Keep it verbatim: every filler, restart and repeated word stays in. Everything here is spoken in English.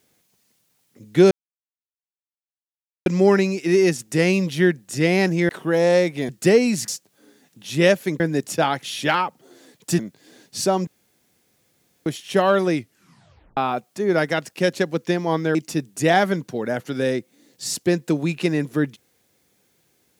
Good morning. It is Danger Dan here, Craig, and today's Jeff and in the talk shop. To some was Charlie. Uh, dude, I got to catch up with them on their way to Davenport after they spent the weekend in Virginia.